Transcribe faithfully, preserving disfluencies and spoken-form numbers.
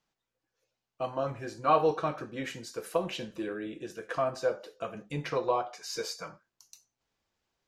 Among his novel contributions to function theory is the concept of an interlocked system.